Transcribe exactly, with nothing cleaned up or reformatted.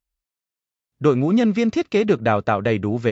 Đội ngũ nhân viên thiết kế được đào tạo đầy đủ về